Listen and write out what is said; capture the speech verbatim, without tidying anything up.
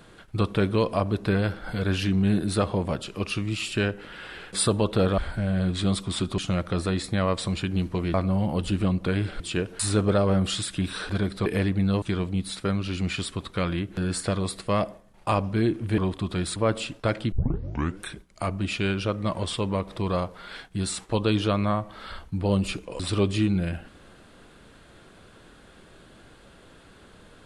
do tego, aby te reżimy zachować. Oczywiście w sobotę w związku z sytuacją, jaka zaistniała w sąsiednim powiecie, rano o dziewiątej zebrałem wszystkich dyrektorów, eliminował kierownictwem, żeśmy się spotkali starostwa, aby wybrał tutaj schować taki plik, aby się żadna osoba, która jest podejrzana bądź z rodziny